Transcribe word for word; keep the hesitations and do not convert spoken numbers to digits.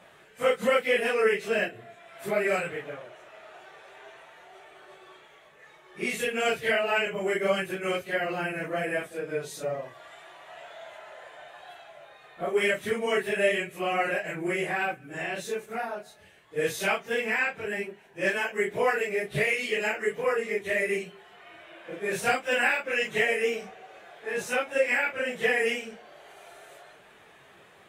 for crooked Hillary Clinton. That's what he ought to be doing. He's in North Carolina, but we're going to North Carolina right after this, so. But we have two more today in Florida, and we have massive crowds. There's something happening. They're not reporting it. Katie, you're not reporting it, Katie. But there's something happening, Katie. There's something happening, Katie.